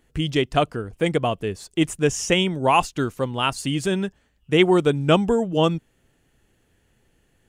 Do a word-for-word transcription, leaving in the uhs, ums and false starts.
P J Tucker, think about this. It's the same roster from last season. They were the number one